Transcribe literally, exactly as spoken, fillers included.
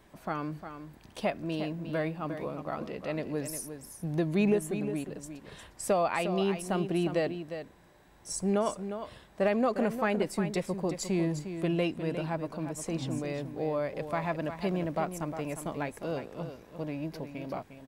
from, from kept me, kept me very humble very and grounded, and, grounded. And, it and it was the realest the of the realest. realest. So, so I need I somebody, somebody that it's not, not that I'm not going to find it too difficult to relate with or have a conversation with, or if I have an opinion about something, it's not like, oh, what are you talking about?